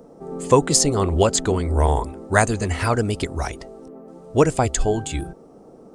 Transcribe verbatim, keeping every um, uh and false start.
focusing on what's going wrong rather than how to make it right. What if I told you